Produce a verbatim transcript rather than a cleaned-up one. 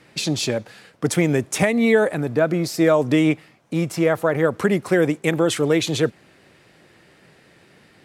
relationship between the ten-year and the W C L D E T F right here. Pretty clear the inverse relationship.